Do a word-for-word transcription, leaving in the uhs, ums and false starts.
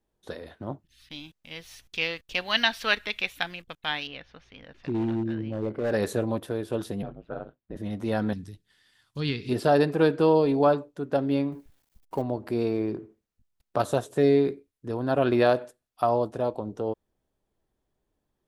ustedes, ¿no? Sí, es que qué buena suerte que está mi papá ahí, eso sí, de Sí, seguro te no digo. había que agradecer mucho eso al Señor, o sea, definitivamente. Oye, y sabes, dentro de todo, igual tú también como que pasaste de una realidad a otra con todo